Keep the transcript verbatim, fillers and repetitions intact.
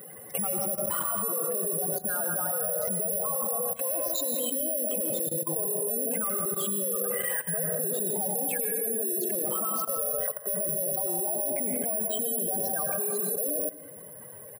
comes a positive for the West Nile virus. They are the first two human cases recorded in the county this year. Both patients have been treated and released from the hospital. There have been eleven confirmed human West Nile cases in